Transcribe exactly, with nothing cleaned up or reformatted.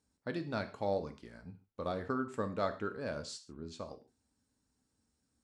I did not call again, but I heard from Doctor S the result.